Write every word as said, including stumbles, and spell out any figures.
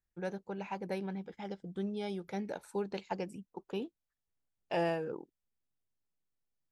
ولادك كل حاجة، دايما هيبقى في حاجة في الدنيا you can't afford الحاجة دي. اوكي. آه